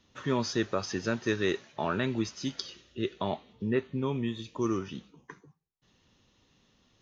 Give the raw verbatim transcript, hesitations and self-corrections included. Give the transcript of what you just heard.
Influencé par ses intérêts en linguistique et en ethnomusicologie.